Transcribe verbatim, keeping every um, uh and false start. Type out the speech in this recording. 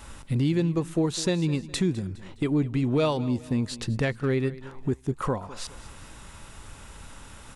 And even before sending it to them, it would be well, methinks, to decorate it with the cross.